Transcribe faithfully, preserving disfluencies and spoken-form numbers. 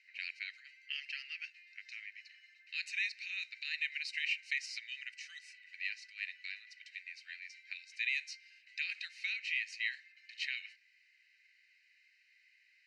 Jon Favreau. I'm John Lovett. I'm Tommy Vitor. On today's pod, the Biden administration faces a moment of truth over the escalating violence between the Israelis and Palestinians. Doctor Fauci is here to chat with